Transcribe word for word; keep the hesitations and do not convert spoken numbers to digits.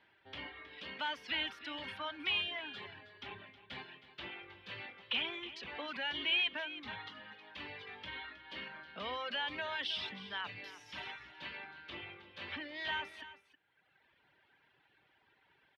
Was willst du von mir? Geld oder Leben? Oder nur Schnaps? Lass